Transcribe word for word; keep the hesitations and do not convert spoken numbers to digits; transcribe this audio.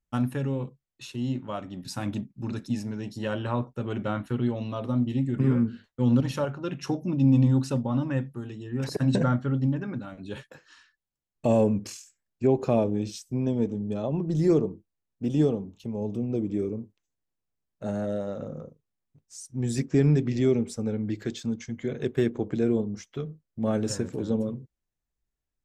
Benfero şeyi var gibi, sanki buradaki İzmir'deki yerli halk da böyle Benfero'yu onlardan biri görüyor. Hmm. Ve onların şarkıları çok mu dinleniyor yoksa bana mı hep böyle geliyor? Sen hiç Benfero dinledin mi daha önce? Am, pf, yok abi hiç dinlemedim ya ama biliyorum. Biliyorum kim olduğunu da biliyorum. Ee, s- müziklerini de biliyorum sanırım birkaçını çünkü epey popüler olmuştu. Maalesef Evet, o evet. zaman